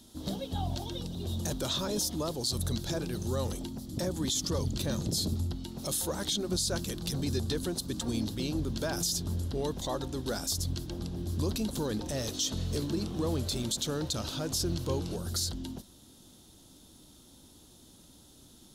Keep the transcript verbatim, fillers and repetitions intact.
At the highest levels of competitive rowing, every stroke counts. A fraction of a second can be the difference between being the best or part of the rest. Looking for an edge, elite rowing teams turn to Hudson Boat Works.